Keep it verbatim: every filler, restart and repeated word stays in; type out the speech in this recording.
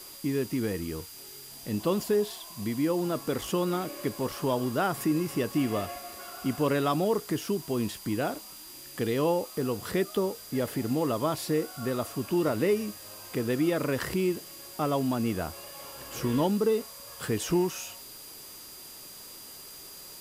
y de Tiberio. Entonces vivió una persona que por su audaz iniciativa y por el amor que supo inspirar, creó el objeto y afirmó la base de la futura ley que debía regir a la humanidad. Su nombre, Jesús